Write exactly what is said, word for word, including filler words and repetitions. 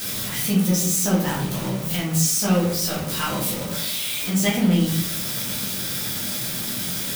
I think this is so valuable and so, so powerful. And secondly,